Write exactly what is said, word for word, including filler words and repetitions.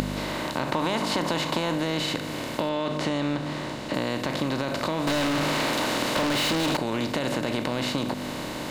A powiedzcie coś kiedyś o tym e, takim dodatkowym pomyślniku, literce takiej pomyślniku.